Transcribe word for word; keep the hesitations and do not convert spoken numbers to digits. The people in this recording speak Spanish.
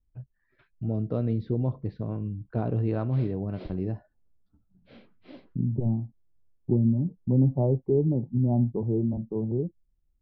un montón de insumos que son caros, digamos, y de buena calidad. Ya, bueno, bueno, ¿sabes qué? Me, me antojé, me antojé.